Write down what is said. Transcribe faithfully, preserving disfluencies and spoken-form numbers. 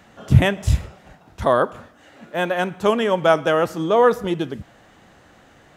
tent tarp, and Antonio Banderas lowers me to the